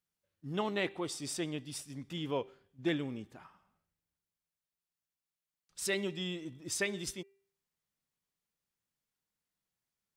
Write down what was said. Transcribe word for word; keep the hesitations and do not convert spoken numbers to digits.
non è questo il segno distintivo dell'unità. Segno, di, segno distintivo